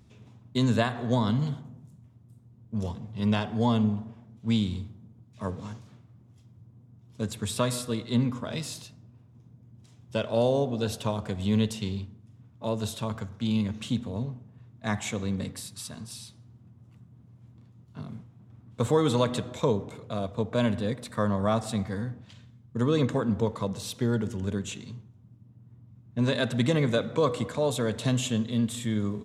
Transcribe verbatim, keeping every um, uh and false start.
In that one, one. In that one, we are one. That's precisely in Christ that all this talk of unity, all this talk of being a people actually makes sense. Um, before he was elected Pope, uh, Pope Benedict, Cardinal Ratzinger, wrote a really important book called The Spirit of the Liturgy. And the, at the beginning of that book, he calls our attention into